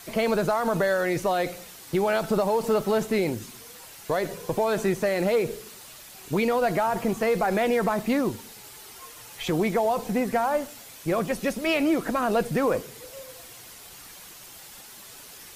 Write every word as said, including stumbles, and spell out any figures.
came with his armor bearer, and he's like, he went up to the host of the Philistines. Right before this, he's saying, hey, we know that God can save by many or by few. Should we go up to these guys? You know, just, just me and you. Come on, let's do it.